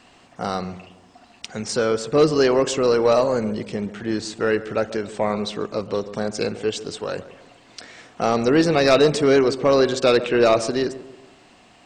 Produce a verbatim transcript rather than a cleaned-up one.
Um, and so supposedly it works really well, and you can produce very productive farms for, of both plants and fish this way. Um, the reason I got into it was partly just out of curiosity.